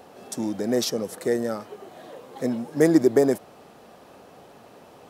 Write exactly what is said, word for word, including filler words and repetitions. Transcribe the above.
to the nation of Kenya, and mainly the benefit